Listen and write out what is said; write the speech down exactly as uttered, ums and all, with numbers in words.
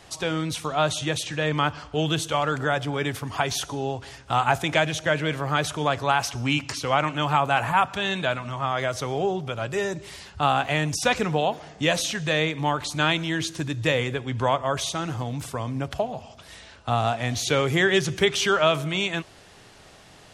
Stones for us yesterday. My oldest daughter graduated from high school. Uh, I think I just graduated from high school like last week, so I don't know how that happened. I don't know how I got so old, but I did. Uh, and second of all, yesterday marks nine years to the day that we brought our son home from Nepal. Uh, and so here is a picture of me and